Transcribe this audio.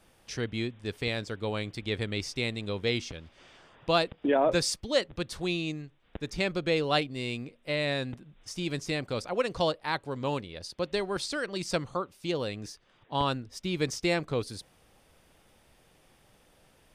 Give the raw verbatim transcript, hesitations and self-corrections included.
tribute. The fans are going to give him a standing ovation. But yeah. the split between the Tampa Bay Lightning and Steven Stamkos, I wouldn't call it acrimonious, but there were certainly some hurt feelings on Steven Stamkos's